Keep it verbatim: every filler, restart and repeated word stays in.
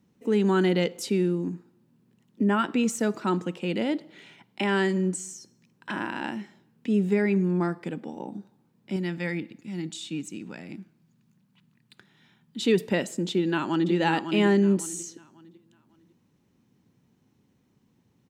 We wanted it to not be so complicated and uh, be very marketable in a very kind of cheesy way. She was pissed and she did not want to do that. And